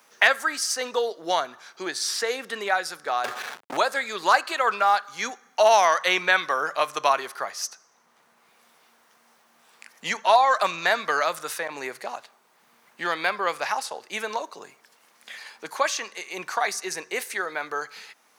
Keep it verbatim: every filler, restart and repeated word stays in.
Every single one who is saved in the eyes of God, whether you like it or not, you are a member of the body of Christ. You are a member of the family of God. You're a member of the household, even locally. The question in Christ isn't if you're a member,